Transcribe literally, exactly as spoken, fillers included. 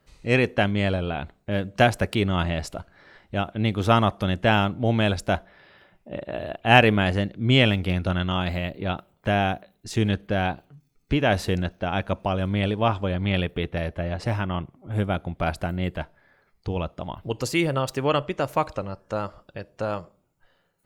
Erittäin mielellään tästäkin aiheesta. Ja niin kuin sanottu, niin tämä on mun mielestä äärimmäisen mielenkiintoinen aihe, ja tämä synnyttää, pitäisi synnyttää aika paljon mieli, vahvoja mielipiteitä, ja sehän on hyvä, kun päästään niitä tuulettamaan. Mutta siihen asti voidaan pitää faktana, että, että